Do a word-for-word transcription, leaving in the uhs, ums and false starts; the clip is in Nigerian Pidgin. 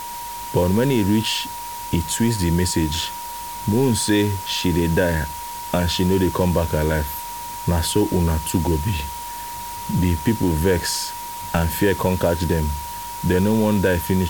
But when e reach, e twist the message. Moon say she dey die and she no dey come back alive. Na so una two go be. The people vex and fear come catch them. They no wan die finish